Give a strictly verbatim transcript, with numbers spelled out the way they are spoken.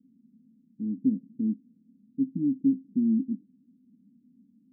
like that. So if you get to